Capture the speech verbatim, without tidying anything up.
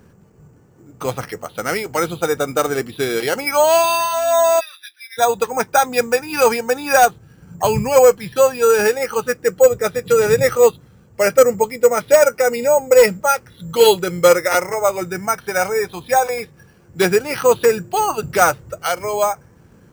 cosas que pasan, amigos. Por eso sale tan tarde el episodio de hoy. Amigos, estoy en el auto. ¿Cómo están? Bienvenidos, bienvenidas a un nuevo episodio Desde Lejos, este podcast hecho desde lejos para estar un poquito más cerca. Mi nombre es Max Goldenberg, arroba Goldenmax en las redes sociales. Desde Lejos el podcast, arroba